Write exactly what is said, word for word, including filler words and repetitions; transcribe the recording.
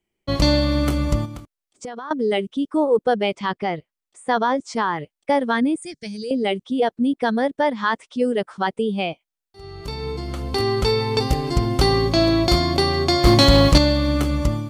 जवाब लड़की को ऊपर बैठाकर। सवाल चार, करवाने से पहले लड़की अपनी कमर पर हाथ क्यों रखवाती है?